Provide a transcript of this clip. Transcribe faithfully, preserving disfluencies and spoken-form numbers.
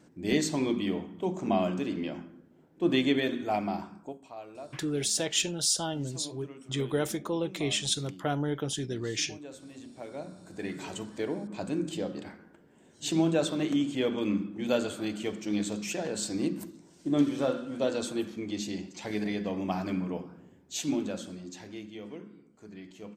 네 성읍이요 또 그 마을들이며 또 네겝의 라마 곧 바알랏 to their section assignments with geographical locations in the primary consideration. 시몬 자손의 지파가 그들의 가족대로 받은 기업이라. 시몬 자손의 이 기업은 유다 자손의 기업 중에서 취하였으니 이는 유다, 유다 자손의 분깃이 자기들에게 너무 많으므로 시몬 자손이 자기의 기업을 그들의 기업